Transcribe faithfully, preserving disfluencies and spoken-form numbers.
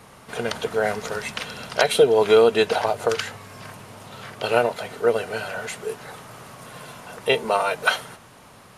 connect the ground first. Actually, we'll go did the hot first, but I don't think it really matters, but it might.